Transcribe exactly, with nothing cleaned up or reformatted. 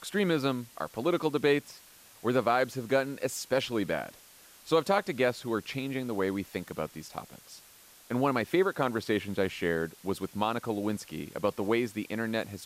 extremism, our political debates, where the vibes have gotten especially bad. So I've talked to guests who are changing the way we think about these topics. And one of my favorite conversations I shared was with Monica Lewinsky about the ways the internet has